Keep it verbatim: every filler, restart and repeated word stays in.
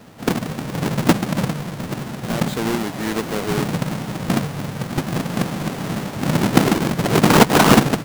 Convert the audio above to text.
Absolutely beautiful here.